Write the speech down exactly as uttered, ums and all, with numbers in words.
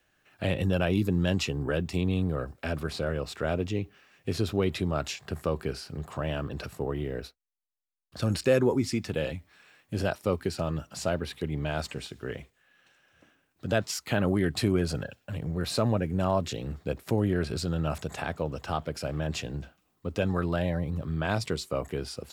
And then I even mentioned red teaming or adversarial strategy. It's just way too much to focus and cram into four years. So instead, what we see today is that focus on a cybersecurity master's degree. But that's kind of weird too, isn't it? I mean, we're somewhat acknowledging that four years isn't enough to tackle the topics I mentioned, but then we're layering a master's focus of